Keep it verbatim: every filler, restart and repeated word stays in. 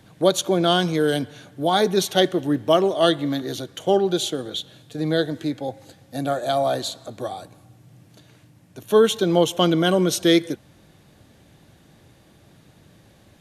what's going on here and why this type of rebuttal argument is a total disservice to the American people and our allies abroad. The first and most fundamental mistake that